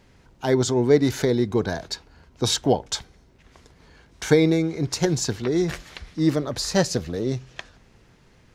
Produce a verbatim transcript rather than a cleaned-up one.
I was already fairly good at, the squat. Training intensively, even obsessively,